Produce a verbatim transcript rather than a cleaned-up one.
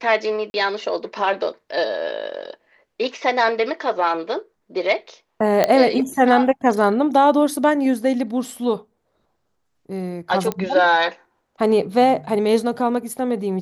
tercihin neydi? Yanlış oldu. Pardon. Ee, ilk senemde mi kazandın direkt? Ee, Ee, evet ilk yoksa senemde kazandım. Daha doğrusu ben yüzde elli burslu e, Aa, çok kazandım. güzel. Hani ve hani mezuna kalmak istemediğim